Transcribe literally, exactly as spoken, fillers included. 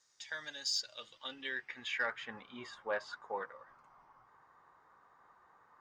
Terminus of under construction east-west corridor.